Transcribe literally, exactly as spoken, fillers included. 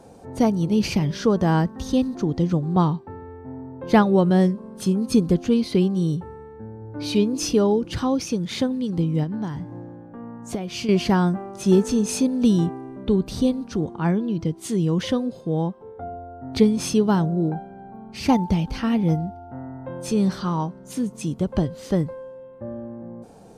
在你内闪烁的天主的容貌。让我们紧紧地追随你，寻求超性生命的圆满，在世上竭尽心力度天主儿女的自由生活，珍惜万物，善待他人，尽好自己的本分。